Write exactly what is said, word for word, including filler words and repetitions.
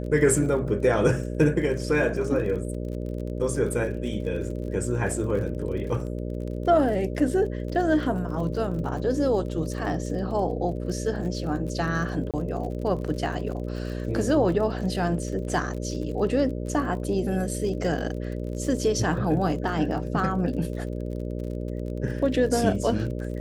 那个是弄不掉的。那个虽然就算有都是有在立的，可是还是会很多油。对，可是就是很矛盾吧。就是我煮菜的时候，我不是很喜欢加很多油或者不加油，嗯、可是我又很喜欢吃炸鸡。我觉得炸鸡真的是一个世界上很伟大一个发明。我觉得我